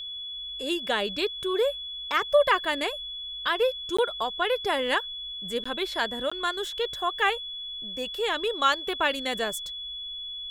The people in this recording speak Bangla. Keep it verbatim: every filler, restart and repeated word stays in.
এই গাইডেড ট্যুরে এত টাকা নেয় আর এই ট্যুর অপারেটররা যেভাবে সাধারণ মানুষকে ঠকায় দেখে আমি মানতে পারি না জাস্ট!